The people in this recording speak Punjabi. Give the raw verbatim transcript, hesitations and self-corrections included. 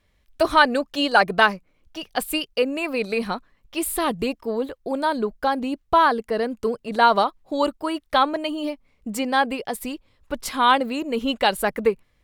ਤੁਹਾਨੂੰ ਕੀ ਲੱਗਦਾ ਹੈ ਕੀ ਅਸੀਂ ਇੰਨੇ ਵਿਹਲੇ ਹਾਂ ਕੀ ਸਾਡੇ ਕੋਲ ਉਨ੍ਹਾਂ ਲੋਕਾਂ ਦੀ ਭਾਲ ਕਰਨ ਤੋਂ ਇਲਾਵਾ ਹੋਰ ਕੋਈ ਕੰਮ ਨਹੀਂ ਹੈ ਜਿੰਨਾਂ ਦੀ ਅਸੀਂ ਪਛਾਣ ਵੀ ਨਹੀਂ ਕਰ ਸਕਦੇ?